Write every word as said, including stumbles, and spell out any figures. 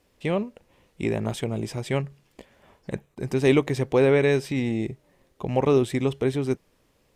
y de nacionalización. Entonces ahí lo que se puede ver es si cómo reducir los precios de